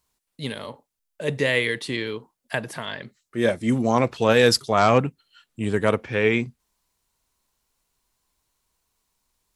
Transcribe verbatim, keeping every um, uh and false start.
you know, a day or two at a time. But yeah, if you want to play as Cloud, you either got to pay